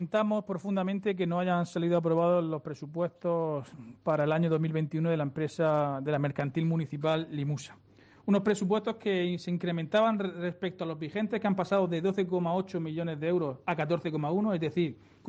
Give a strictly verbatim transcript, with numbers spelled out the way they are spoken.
Lamentamos profundamente que no hayan salido aprobados los presupuestos para el año dos mil veintiuno de la empresa de la mercantil municipal Limusa. Unos presupuestos que se incrementaban respecto a los vigentes, que han pasado de doce coma ocho millones de euros a catorce coma uno, es decir,